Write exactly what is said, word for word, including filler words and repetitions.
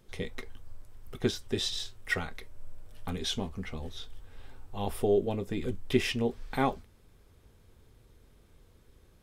kick, because this track and its smart controls are for one of the additional out